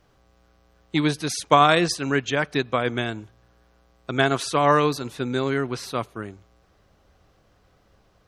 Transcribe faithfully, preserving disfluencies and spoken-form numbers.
He was despised and rejected by men, a man of sorrows and familiar with suffering.